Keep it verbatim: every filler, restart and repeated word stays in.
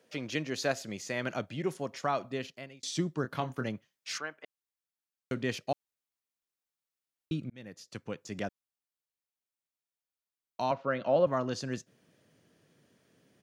ginger sesame salmon, a beautiful trout dish, and a super comforting shrimp dish. All eight minutes to put together. Offering all of our listeners